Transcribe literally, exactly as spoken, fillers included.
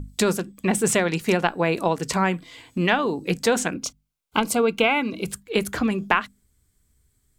Does it necessarily feel that way all the time? No, it doesn't. And so again, it's it's coming back